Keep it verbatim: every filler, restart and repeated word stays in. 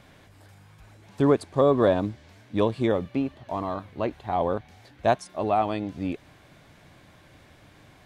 Through its program, you'll hear a beep on our light tower. That's allowing the